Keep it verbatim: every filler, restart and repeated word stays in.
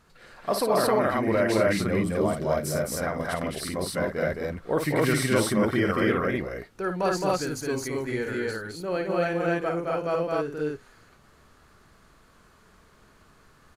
I also wonder how many people actually know Blind Sense and how much people smoked back then. Or if you could just, just smoke in a theater anyway. There must have been smoking theaters. No, I know about the...